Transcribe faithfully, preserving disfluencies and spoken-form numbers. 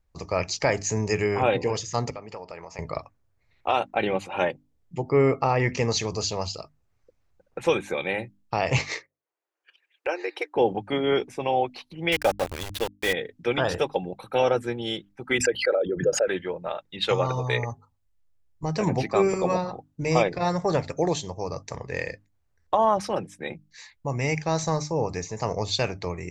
とか機械積んでるはい。業者さんとか見たことありませんか？あ、あります。はい。僕、ああいう系の仕事してました。そうですよね。はい。なんで結構僕、その機器メーカーさんの印象って、土はい。日とかも関わらずに得意先から呼び出されるような印象があるので、ああ、まあでなんも僕か時間とかもはこう、はい。メーカーの方じゃなくて卸の方だったので、ああ、そうなんですね。まあメーカーさんそうですね。多分おっしゃる通り、